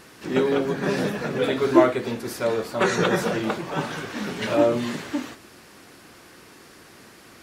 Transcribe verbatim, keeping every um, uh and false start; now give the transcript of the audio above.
You would do really good marketing to sell something that's free. Um,